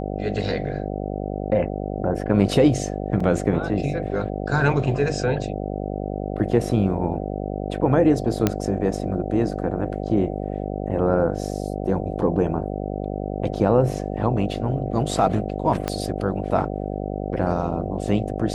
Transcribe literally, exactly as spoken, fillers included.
via de regra. É, basicamente é isso. Basicamente ah, é isso. Legal. Caramba, que interessante. Porque assim, o... tipo, a maioria das pessoas que você vê acima do peso, cara, não é porque elas têm algum problema. É que elas realmente não, não sabem o que comem. Se você perguntar pra noventa por cento